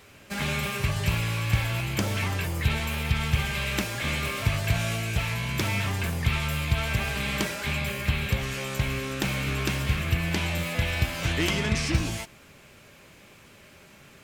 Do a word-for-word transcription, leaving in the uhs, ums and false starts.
Even she